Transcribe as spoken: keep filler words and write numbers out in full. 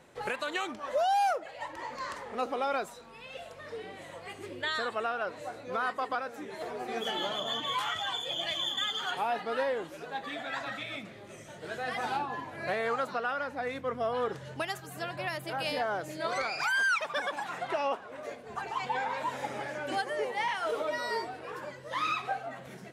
¡Retoñón! ¡Uh! Unas palabras. Nada. Cero palabras. Nada, paparazzi. Ah, después de ellos. Pelota aquí, pelota aquí. Pelota de este lado. Eh, unas palabras ahí, por favor. Bueno, pues solo quiero decir Gracias. que... No. ¿Tú haces video?